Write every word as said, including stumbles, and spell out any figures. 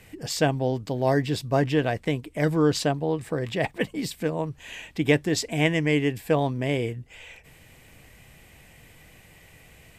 assembled the largest budget, I think, ever assembled for a Japanese film to get this animated film made.